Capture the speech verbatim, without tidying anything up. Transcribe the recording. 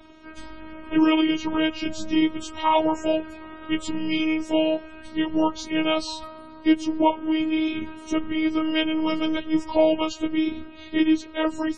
It really is rich, it's deep, it's powerful, it's meaningful, it works in us. It's what we need to be the men and women that you've called us to be. It is everything.